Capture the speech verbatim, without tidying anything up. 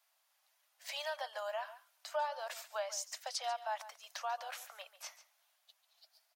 Fino ad allora, Troisdorf West faceva parte di Troisdorf Mitte.